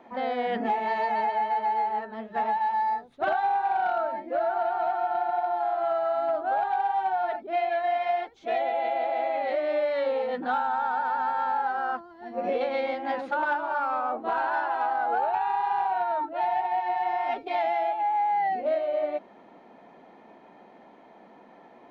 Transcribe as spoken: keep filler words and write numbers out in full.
Dnem, że swoją dziewczynę winsowałem będzie.